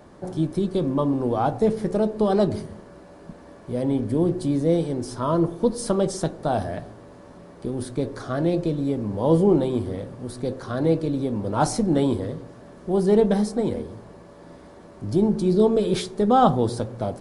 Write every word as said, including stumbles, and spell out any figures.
की थी कि ममनुआत फितरत तो अलग है, यानी जो चीज़ें इंसान खुद समझ सकता है कि उसके खाने के लिए मौजू नहीं है, उसके खाने के लिए मुनासिब नहीं है, वो ज़ेर बहस नहीं आई। जिन चीज़ों में इश्तिबाह हो सकता था